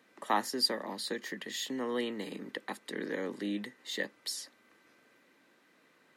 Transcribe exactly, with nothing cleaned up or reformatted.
Classes are also traditionally named after their lead ships.